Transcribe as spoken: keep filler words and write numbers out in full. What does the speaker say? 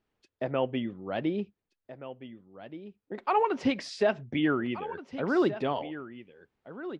M L B ready. M L B ready. I don't want to take Seth Beer either. I, don't take I really Seth don't. Beer either. I really